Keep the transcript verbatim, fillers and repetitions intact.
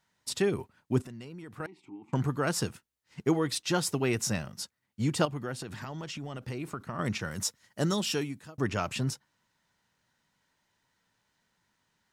too, with the Name Your Price tool from Progressive. It works just the way it sounds. You tell Progressive how much you want to pay for car insurance, and they'll show you coverage options